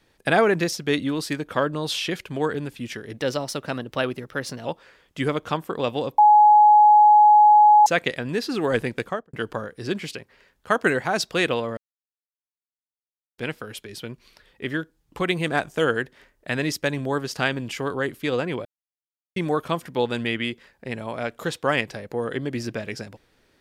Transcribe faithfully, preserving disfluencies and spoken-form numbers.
And I would anticipate you will see the Cardinals shift more in the future. It does also come into play with your personnel. Do you have a comfort level of second? And this is where I think the Carpenter part is interesting. Carpenter has played all around, been a first baseman. If you're putting him at third, and then he's spending more of his time in short right field anyway, be more comfortable than maybe, you know, a Chris Bryant type, or maybe he's a bad example.